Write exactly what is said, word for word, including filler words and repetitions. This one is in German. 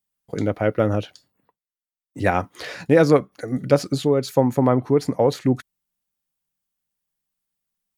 in der Pipeline hat. Ja, ne, also, ähm, das ist so jetzt vom von meinem kurzen Ausflug